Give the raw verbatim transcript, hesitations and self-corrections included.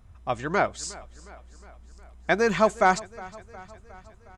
of your mouse. And then how fast